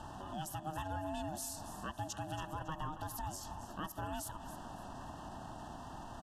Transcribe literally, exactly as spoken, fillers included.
Este guvernul minus, atunci când vine vorba de autostrăzi, ați promis-o.